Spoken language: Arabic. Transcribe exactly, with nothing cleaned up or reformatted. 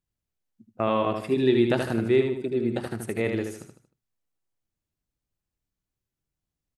اه، في اللي بيدخن فيب وفي اللي بيدخن سجاير لسه.